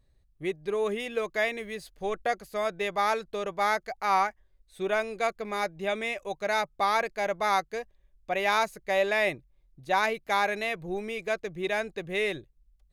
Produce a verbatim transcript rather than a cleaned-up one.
विद्रोहीलोकनि विस्फोटकसँ देबाल तोड़बाक आ सुरङ्गक माध्यमे ओकरा पार करबाक प्रयास कयलनि जाहि कारणेँ भूमिगत भिड़न्त भेल।